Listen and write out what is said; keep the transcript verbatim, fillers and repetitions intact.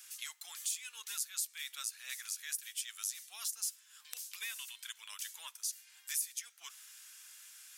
e o contínuo desrespeito às regras restritivas impostas, o Pleno do Tribunal de Contas decidiu por